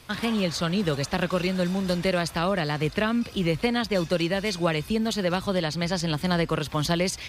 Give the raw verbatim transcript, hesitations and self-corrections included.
Y el sonido que está recorriendo el mundo entero hasta ahora, la de Trump y decenas de autoridades guareciéndose debajo de las mesas en la cena de corresponsales